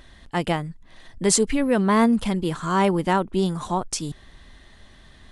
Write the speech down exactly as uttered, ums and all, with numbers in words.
Again, the superior man can be high without being haughty.